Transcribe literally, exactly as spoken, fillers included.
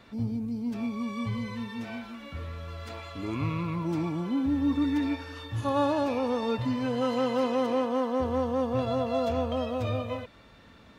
이미 눈물을 하랴